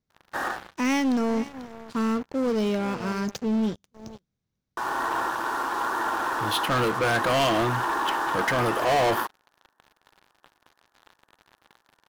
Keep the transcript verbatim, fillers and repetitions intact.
I know how good you are to me. Let's turn it back on, or turn it off.